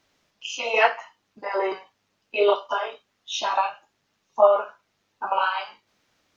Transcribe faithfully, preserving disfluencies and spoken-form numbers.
Lleuad, melyn, aelodau, siarad, ffordd, ymlaen.